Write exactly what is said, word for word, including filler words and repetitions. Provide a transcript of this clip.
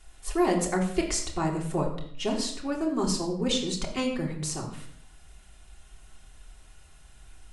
Threads are fixed by the foot just where the muscle wishes to anchor himself.